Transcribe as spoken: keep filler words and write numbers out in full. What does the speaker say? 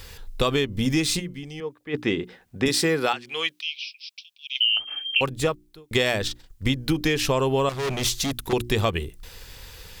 তবে বিদেশি বিনিয়োগ পেতে দেশের রাজনৈতিক সুষ্ঠু পরিমাণ পর্যাপ্ত গ্যাস বিদ্যুতের সরবরাহ নিশ্চিত করতে হবে।